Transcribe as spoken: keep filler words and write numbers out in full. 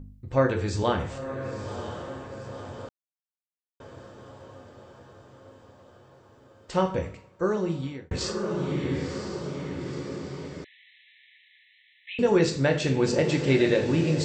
part of his life. Topic: Early years. Benoist Mechan was educated at leading